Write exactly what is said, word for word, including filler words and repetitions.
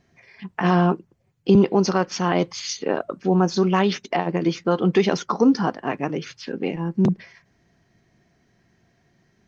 Äh, in unserer Zeit, äh, wo man so leicht ärgerlich wird und durchaus Grund hat, ärgerlich zu werden